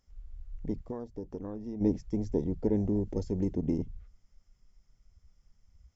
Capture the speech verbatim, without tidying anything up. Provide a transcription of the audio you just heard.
because the technology makes things that you couldn't do possibly today.